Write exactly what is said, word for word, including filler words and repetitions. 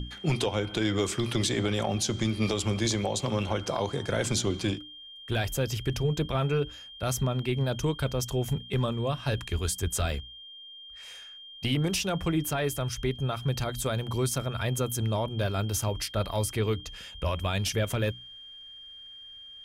unterhalb der Überflutungsebene anzubinden, dass man diese Maßnahmen halt auch ergreifen sollte. Gleichzeitig betonte Brandl, dass man gegen Naturkatastrophen immer nur halb gerüstet sei. Die Münchner Polizei ist am späten Nachmittag zu einem größeren Einsatz im Norden der Landeshauptstadt ausgerückt. Dort war ein Schwerverletzter